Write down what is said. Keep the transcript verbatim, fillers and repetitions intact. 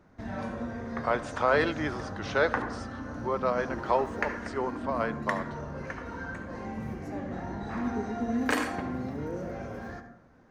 Als Teil dieses Geschäfts wurde eine Kaufoption vereinbart.